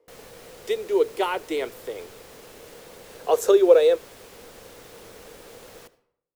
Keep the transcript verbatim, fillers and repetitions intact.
Didn't do a goddamn thing. I'll tell you what I am